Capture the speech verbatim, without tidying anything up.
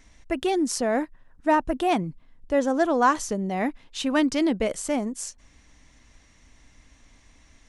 Begin, sir. Rap again. There's a little lass in there. She went in a bit since.